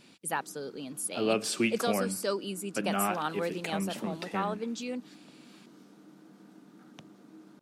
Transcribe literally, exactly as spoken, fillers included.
is absolutely insane. I love sweet it's corn. It's also so easy to get salon-worthy nails at home with Olive and June.